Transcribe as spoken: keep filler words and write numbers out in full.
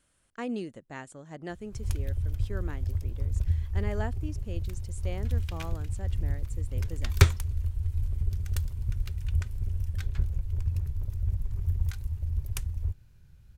I knew that Basil had nothing to fear from pure-minded readers, and I left these pages to stand or fall on such merits as they possessed.